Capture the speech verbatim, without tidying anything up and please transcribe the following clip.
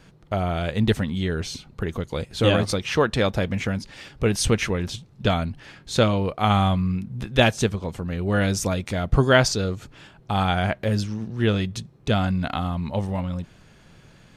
uh, in different years pretty quickly. So yeah. it's like short tail type insurance, but it's switched where it's done. So um, th- that's difficult for me. Whereas like uh, Progressive uh, has really d- done um, overwhelmingly.